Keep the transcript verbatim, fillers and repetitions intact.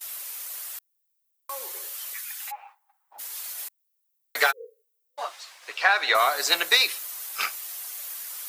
I got what? The caviar is in the beef.